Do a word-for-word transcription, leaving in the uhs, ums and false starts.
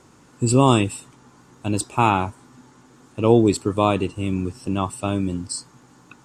His life, and his path, had always provided him with enough omens.